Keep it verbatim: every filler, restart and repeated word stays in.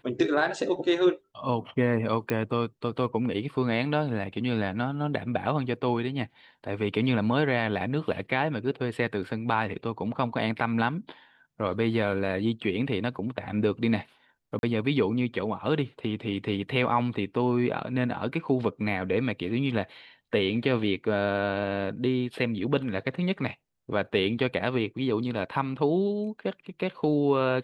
mình tự lái nó sẽ ok hơn. Ok, ok, tôi tôi tôi cũng nghĩ cái phương án đó là kiểu như là nó nó đảm bảo hơn cho tôi đấy nha. Tại vì kiểu như là mới ra lạ nước lạ cái mà cứ thuê xe từ sân bay thì tôi cũng không có an tâm lắm. Rồi bây giờ là di chuyển thì nó cũng tạm được đi nè. Rồi bây giờ ví dụ như chỗ ở đi thì thì thì theo ông thì tôi ở nên ở cái khu vực nào để mà kiểu như là tiện cho việc ờ, đi xem diễu binh là cái thứ nhất này, và tiện cho cả việc ví dụ như là thăm thú các các, các khu ờ,